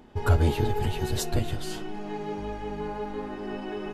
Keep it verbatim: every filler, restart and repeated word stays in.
cabello de brillos destellos.